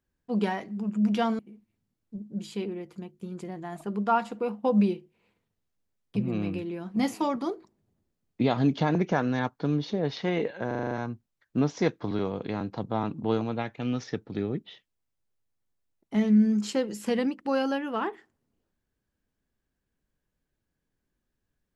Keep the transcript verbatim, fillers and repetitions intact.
Bu gel bu, bu canlı bir şey üretmek deyince nedense. Bu daha çok böyle hobi gibime Hmm. geliyor. Ne sordun? Ya hani kendi kendine yaptığım bir şey ya şey e, nasıl yapılıyor? Yani taban boyama derken nasıl yapılıyor o iş? Em, şey, seramik boyaları var.